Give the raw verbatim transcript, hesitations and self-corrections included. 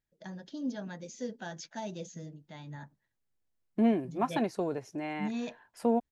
あの近所までスーパー近いですみたいなうん、感じまさで。にそうですね。ね。そう